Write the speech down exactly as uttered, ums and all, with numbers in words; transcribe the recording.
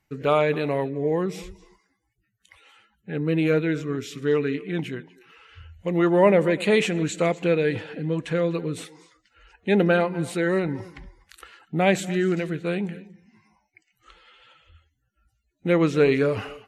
have died in our wars, and many others were severely injured. When we were on our vacation, we stopped at a, a motel that was in the mountains there, and nice view and everything. There was a uh,